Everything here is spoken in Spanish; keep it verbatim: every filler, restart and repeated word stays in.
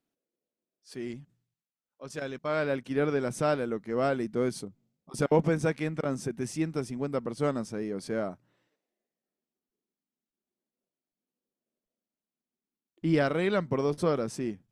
Sí. O sea, le paga el alquiler de la sala, lo que vale y todo eso. O sea, vos pensás que entran setecientas cincuenta personas ahí, o sea. Y arreglan por dos horas, sí.